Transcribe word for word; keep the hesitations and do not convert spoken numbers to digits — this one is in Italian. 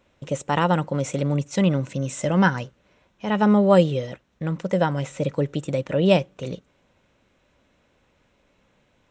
che sparavano come se le munizioni non finissero mai. Eravamo voyeur, non potevamo essere colpiti dai proiettili.